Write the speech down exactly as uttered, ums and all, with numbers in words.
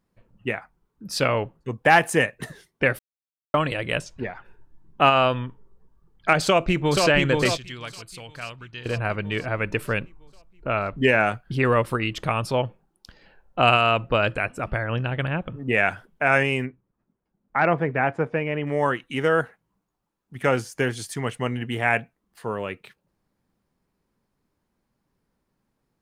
Yeah. So well, that's it. They're Sony, I guess. Yeah. Um, I saw people saw saying people, that they should do like what Soul Calibur did and have a new, have a different, uh, yeah, hero for each console. Uh, but that's apparently not going to happen. Yeah. I mean, I don't think that's a thing anymore either, because there's just too much money to be had for like